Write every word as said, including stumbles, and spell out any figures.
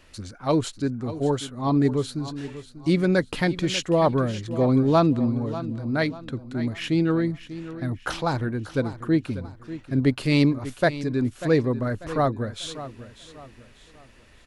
ousted the horse omnibuses, even the Kentish strawberries going Londonward in the night took to machinery and clattered instead of creaking, and became affected in flavor by progress.